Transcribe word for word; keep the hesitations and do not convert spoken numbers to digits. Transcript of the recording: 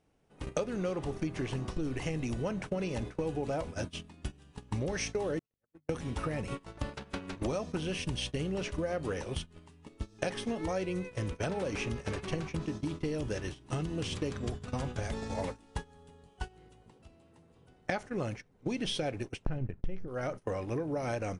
Other notable features include handy one twenty and twelve volt outlets, more storage in every nook and cranny, well-positioned stainless grab rails, excellent lighting and ventilation, and attention to detail that is unmistakable compact quality. After lunch, we decided it was time to take her out for a little ride on